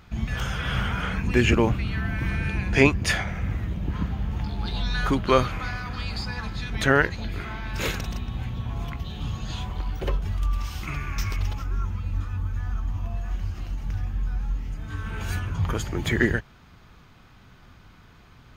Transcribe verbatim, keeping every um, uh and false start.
digital paint, cupola turret. Custom interior.